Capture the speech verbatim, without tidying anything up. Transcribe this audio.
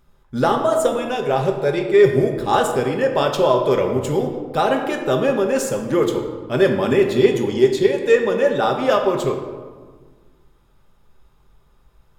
લાંબા સમયના ગ્રાહક તરીકે, હું ખાસ કરીને પાછો આવતો રહું છું કારણ કે તમે મને સમજો છો અને મને જે જોઈએ છે તે મને લાવી આપો છો.